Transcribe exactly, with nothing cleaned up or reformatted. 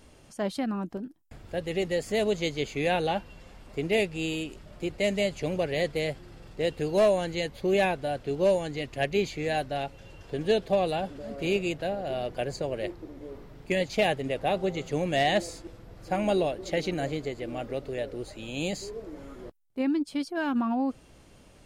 사셔 나던 다들이데 세부제제 쉬야라 딘데기 디텐데 총벌에데 데 두고 완전 추야다 두고 완전 자디 쉬야다 던저 토라 디기다 가르서 그래 그냥 쳐야 된대 가고지 좀에스 상말로 최신 나신 제제 마로도야 도시스 데문 최시와 망오